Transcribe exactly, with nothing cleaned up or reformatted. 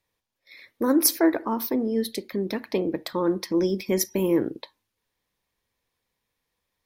Lunsford often used a conducting baton to lead his band.